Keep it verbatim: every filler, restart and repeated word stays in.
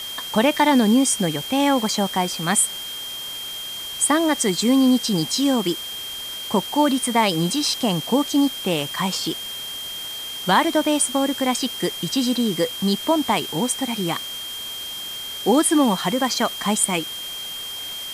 これからのニュースの予定をご紹介します。さんがつじゅうににち日曜日、国公立大二次試験後期日程開始。ワールドベースボールクラシックいち次リーグ日本対オーストラリア。大相撲春場所開催。